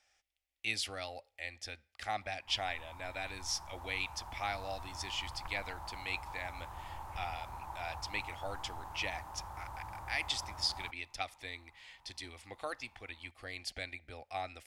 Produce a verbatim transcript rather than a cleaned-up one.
Israel and to combat China. Now, that is a way to pile all these issues together to make them, um, uh, to make it hard to reject. I, I just think this is going to be a tough thing to do. If McCarthy put a Ukraine spending bill on the